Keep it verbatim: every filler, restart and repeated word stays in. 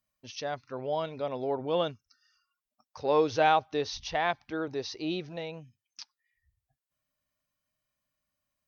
chapter one. Gonna, Lord willing, close out this chapter this evening.